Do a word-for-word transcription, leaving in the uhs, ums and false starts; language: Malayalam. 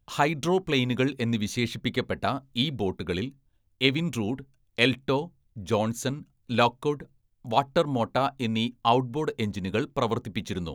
ഹൈഡ്രോപ്ലെയിനുകൾ എന്ന് വിശേഷിപ്പിക്കപ്പെട്ട ഈ ബോട്ടുകളിൽ എവിൻറൂഡ്, എൽട്ടോ, ജോൺസൺ, ലോക്വുഡ്, വാട്ടർമോട്ട എന്നീ ഔട്ട്ബോർഡ് എഞ്ചിനുകൾ പ്രവർത്തിപ്പിച്ചിരുന്നു.